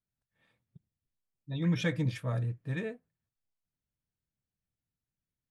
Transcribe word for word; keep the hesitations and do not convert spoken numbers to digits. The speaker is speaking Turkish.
Yani yumuşak iniş faaliyetleri.